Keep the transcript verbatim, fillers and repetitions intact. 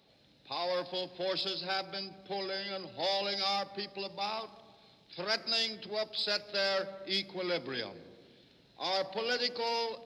Powerful forces have been pulling and hauling our people about, threatening to upset their equilibrium. Our political